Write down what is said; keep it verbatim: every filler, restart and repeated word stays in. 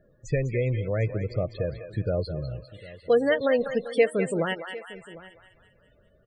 ten games and ranked in the top ten, two thousand nine. Wasn't that like Cliff Kifflin's last?